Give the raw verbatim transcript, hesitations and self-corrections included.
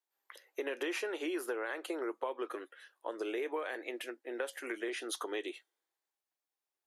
In addition, he is the ranking Republican on the Labor and Industrial Relations Committee.